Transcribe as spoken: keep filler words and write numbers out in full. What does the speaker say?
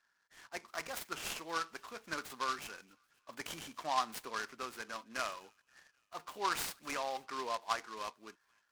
I, I guess the short, the Cliff Notes version of the Ke Huy Quan story, for those that don't know, of course, we all grew up, I grew up with